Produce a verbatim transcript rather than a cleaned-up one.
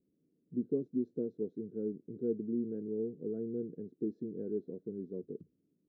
Because this task was incred- incredibly manual, alignment and spacing errors often resulted.